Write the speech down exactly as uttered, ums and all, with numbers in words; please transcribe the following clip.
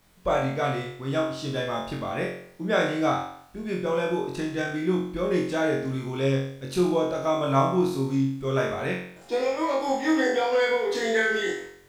ပါတီကနေဝင်ရောက်ရှင်ပြိုင်မှာဖြစ်ပါတယ်။ဦးမြငင်းကပြုပြင်ပြောင်းလဲဖို့အချိန်တန်ပြီလို့ပြောနေကြတဲ့သူတွေကိုလည်းအချို့ပေါ်တကာမလောင်းဖို့ဆိုပြီးပြောလိုက်ပါတယ်။ကျွန်တော်တို့အခုပြုပြင်ပြောင်းလဲဖို့အချိန်တန်ပြီ